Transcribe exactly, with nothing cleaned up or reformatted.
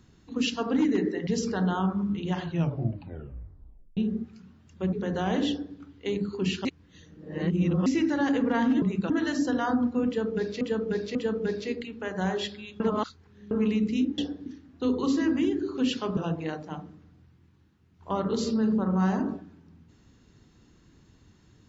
खुशखबरी देते हैं जिसका नाम याह्या हो। पैदाइश एक खुशखबरी। इसी तरह इब्राहिम अलैहिस्सलाम को जब बच्चे जब बच्चे जब बच्चे की पैदाइश की मिली थी तो उसे भी खुशखबरी आ गया था और उसमें फरमाया